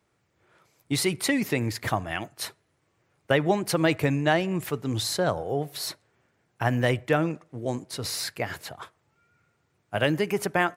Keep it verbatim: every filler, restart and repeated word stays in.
You see, two things come out. They want to make a name for themselves, and they don't want to scatter. I don't think it's about